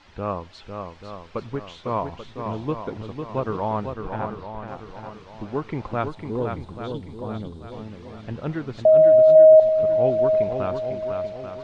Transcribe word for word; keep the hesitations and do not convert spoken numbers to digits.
Doves, doves, doves, but which saw, in a look that was a flutter on, the working class world, and under the, under the, under the, but all working class, all class, class.